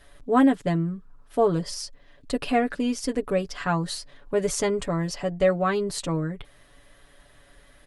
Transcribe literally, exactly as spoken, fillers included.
One of them, Pholus, took Heracles to the great house where the centaurs had their wine stored.